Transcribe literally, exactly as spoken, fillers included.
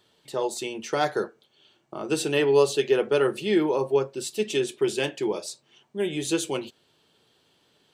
detail scene tracker. Uh, this enables us to get a better view of what the stitches present to us. We're going to use this one here.